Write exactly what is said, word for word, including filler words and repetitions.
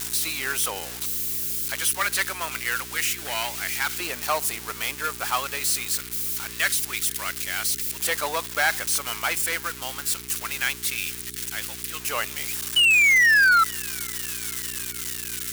sixty years old. I just want to take a moment here to wish you all a happy and healthy remainder of the holiday season. On next week's broadcast, we'll take a look back at some of my favorite moments of twenty nineteen. I hope you'll join me.